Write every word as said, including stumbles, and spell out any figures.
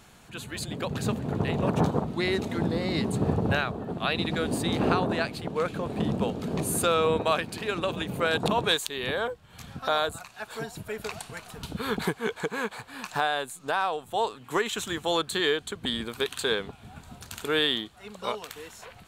Just recently got myself a grenade launcher with grenades. Now, I need to go and see how they actually work on people. So my dear lovely friend Thomas here has Efra's favorite victim has now vol graciously volunteered to be the victim. Three. Aim lower, uh, this.